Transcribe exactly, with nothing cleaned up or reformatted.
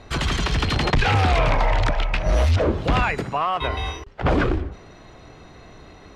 Why bother?